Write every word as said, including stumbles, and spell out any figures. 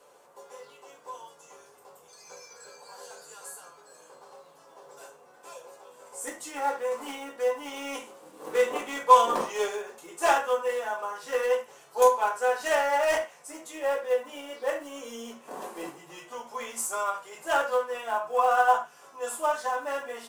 béni du bon Dieu. Si tu es béni, béni, béni du bon Dieu qui t'a donné à manger, faut partager. Si tu es béni, béni, béni du Tout-Puissant qui t'a donné à boire, ne sois jamais méchant.